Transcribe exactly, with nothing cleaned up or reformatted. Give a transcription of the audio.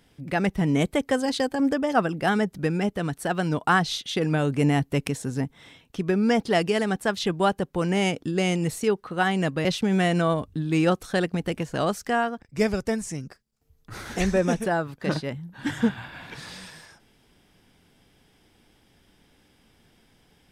גם את הנתק הזה שאתה מדבר, אבל גם את באמת המצב הנואש של מארגני הטקס הזה. כי באמת להגיע למצב שבו אתה פונה לנשיא אוקראינה, בייש ממנו להיות חלק מטקס האוסקר. גבר טנסינג. הם במצב קשה.